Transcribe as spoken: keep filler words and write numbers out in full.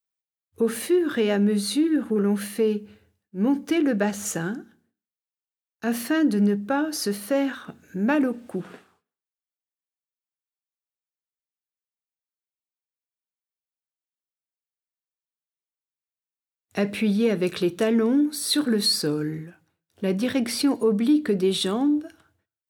Au fur et à mesure où l'on fait monter le bassin, afin de ne pas se faire mal au cou. Appuyez avec les talons sur le sol. La direction oblique des jambes